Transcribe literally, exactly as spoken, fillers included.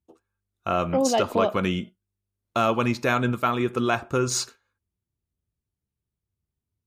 Um, oh, stuff like, like when he uh, when he's down in the Valley of the Lepers.